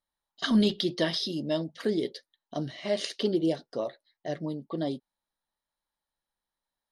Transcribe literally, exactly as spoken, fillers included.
Awn ni gyda hi mewn pryd, ymhell cyn iddi agor, er mwyn gwneud.